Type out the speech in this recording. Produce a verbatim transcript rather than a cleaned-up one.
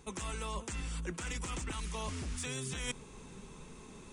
El perico es blanco, sí, sí.